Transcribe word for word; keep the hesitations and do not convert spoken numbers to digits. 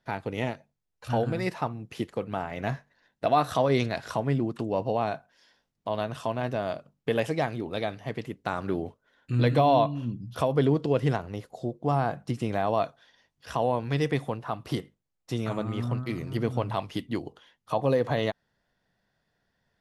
ทหารคนเนี้ยอ่าเขาไม่ได้ทำผิดกฎหมายนะแต่ว่าเขาเองอ่ะเขาไม่รู้ตัวเพราะว่าตอนนั้นเขาน่าจะเป็นอะไรสักอย่างอยู่แล้วกันให้ไปติดตามดูอืแล้วก็เขามไปรู้ตัวทีหลังในคุกว่าจริงๆแล้วอ่ะเขาอ่ะไม่ได้เป็นคนทำผิดจริงๆอ่ะมันมีคนอื่นที่เป็นคนทำผิดอยู่เขาก็เลยพยายาม